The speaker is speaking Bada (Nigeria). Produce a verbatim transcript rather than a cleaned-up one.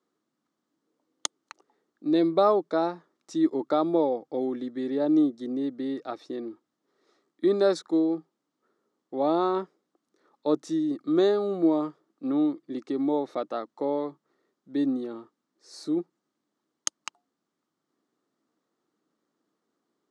Nembauka ti okamo ou Liberiani Guinée be afienu. UNESCO wa oti menumwa nu likemo fatako benia su.